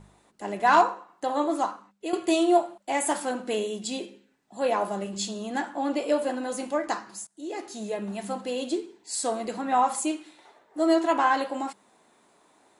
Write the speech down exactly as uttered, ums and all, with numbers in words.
Tá legal? Então vamos lá. Eu tenho essa fanpage Royal Valentina, onde eu vendo meus importados. E aqui a minha fanpage Sonho de Home Office, do meu trabalho como